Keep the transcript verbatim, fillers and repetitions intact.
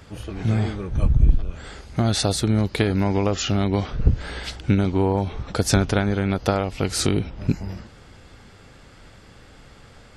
No, sasvim je ok, mnogo lepše nego, nego kad se ne trenira i na Taraflexu.